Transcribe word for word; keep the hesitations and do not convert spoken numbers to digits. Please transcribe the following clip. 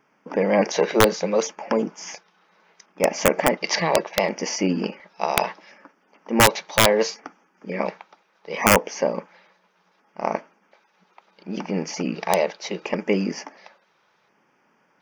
moving around. So who has the most points? Yeah, so kind of, it's kind of like fantasy. Uh, the multipliers, you know, they help. So uh, you can see I have two Kempes.